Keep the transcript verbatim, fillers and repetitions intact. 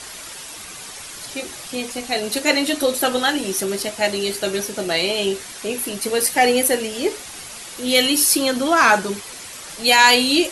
Que, que tinha carinha? Tinha carinha de todos que estavam na lista, mas tinha carinha da Beyoncé também. Enfim, tinha umas carinhas ali. E eles tinham do lado. E aí